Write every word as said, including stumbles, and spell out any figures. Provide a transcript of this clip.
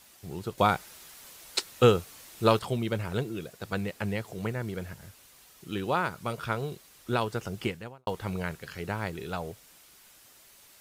ผมรู้สึกว่าเออเราคงมีปัญหาเรื่องอื่นแหละแต่อันเนี้ยอันเนี้ยคงไม่น่ามีปัญหาหรือว่าบางครั้งเราจะสังเกตได้ว่าเราทำงานกับใครได้หรือเรา